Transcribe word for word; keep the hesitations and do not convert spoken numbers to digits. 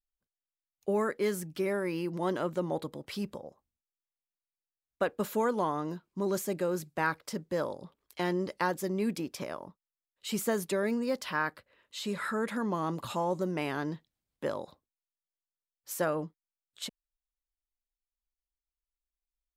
Or is Gary one of the multiple people? But before long, Melissa goes back to Bill and adds a new detail. She says during the attack, she heard her mom call the man Bill. So,